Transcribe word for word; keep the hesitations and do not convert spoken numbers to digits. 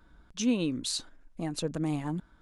"Jeems," answered the man.